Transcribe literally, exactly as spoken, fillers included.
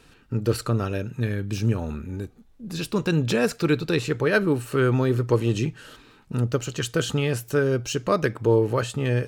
doskonale brzmią. Zresztą ten jazz, który tutaj się pojawił w mojej wypowiedzi, to przecież też nie jest przypadek, bo właśnie